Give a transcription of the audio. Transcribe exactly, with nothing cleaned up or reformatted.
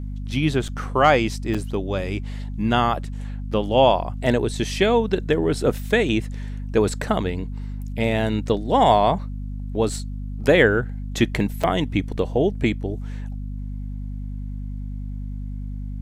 Jesus Christ is the way, not the law. And it was to show that there was a faith that was coming, and the law was there to confine people, to hold people